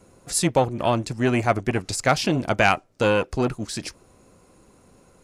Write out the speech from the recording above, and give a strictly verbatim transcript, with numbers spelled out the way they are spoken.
Sue Bolton on to really have a bit of discussion about the political situation